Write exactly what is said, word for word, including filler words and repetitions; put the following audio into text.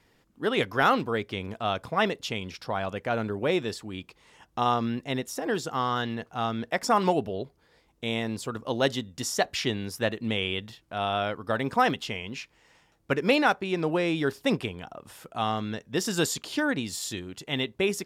really a groundbreaking uh, climate change trial that got underway this week. Um, and it centers on um, ExxonMobil and sort of alleged deceptions that it made uh, regarding climate change. But it may not be in the way you're thinking of. Um, this is a securities suit, and it basically